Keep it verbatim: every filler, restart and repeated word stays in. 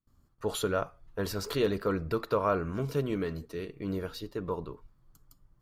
Pour cela, elle s'inscrit à l'école doctorale Montaigne Humanités, Université Bordeaux.